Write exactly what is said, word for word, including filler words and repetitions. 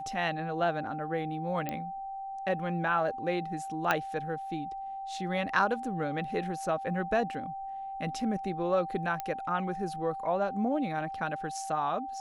ten and eleven on a rainy morning. Edwin Mallett laid his life at her feet. She ran out of the room and hid herself in her bedroom, and Timothy below could not get on with his work all that morning on account of her sobs